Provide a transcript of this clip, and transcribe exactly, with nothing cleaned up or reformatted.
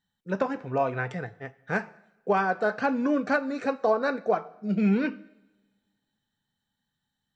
แล้วต้องให้ผมรออีกนานแค่ไหนเนี่ยฮะกว่าจะขั้นนู่นขั้นนี้ขั้นตอนนั่นกว่าอื้อหือ